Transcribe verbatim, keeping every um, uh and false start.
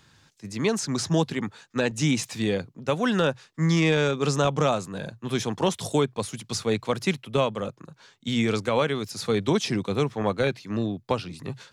деменции мы смотрим на действие довольно не разнообразное. Ну, то есть он просто ходит, по сути, по своей квартире туда-обратно и разговаривает со своей дочерью, которая помогает ему по жизни.